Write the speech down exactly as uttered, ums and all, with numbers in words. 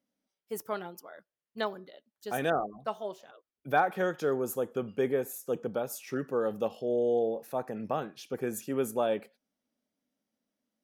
his pronouns were. No one did. Just I know. The whole show. That character was like the biggest, like the best trooper of the whole fucking bunch because he was like,